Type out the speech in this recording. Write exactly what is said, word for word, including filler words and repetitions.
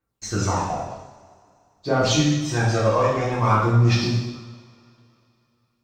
استزاها. جمشید زمزمه‌هایی بین مردم میشنید